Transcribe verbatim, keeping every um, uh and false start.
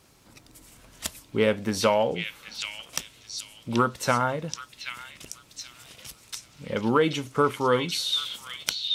We have Dissolve, Griptide, we have Rage of Purphoros,